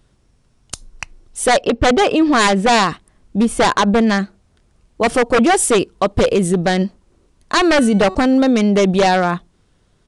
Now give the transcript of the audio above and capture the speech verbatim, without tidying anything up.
Sa ipede ihu aza bisa abena. Wafa kwadwo se ope eziban. Amazi dokwan memenda biara.